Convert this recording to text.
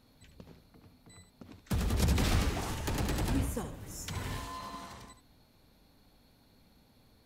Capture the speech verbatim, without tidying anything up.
Results.